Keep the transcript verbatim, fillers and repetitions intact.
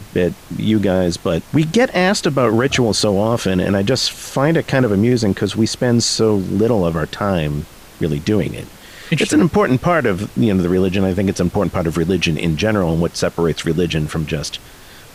at you guys, but we get asked about ritual so often, and I just find it kind of amusing because we spend so little of our time really doing it. It's an important part of, you know, the religion. I think it's an important part of religion in general, and what separates religion from just